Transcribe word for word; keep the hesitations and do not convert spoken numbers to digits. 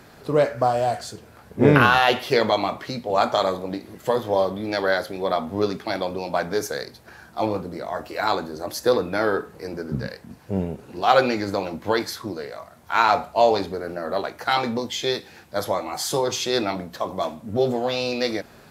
threat by accident? Mm. I care about my people. I thought I was going to be, first of all, you never asked me what I really planned on doing by this age. I wanted to be an archaeologist. I'm still a nerd end of the day. Mm. A lot of niggas don't embrace who they are. I've always been a nerd. I like comic book shit. That's why my source shit, and I be talking about Wolverine, nigga.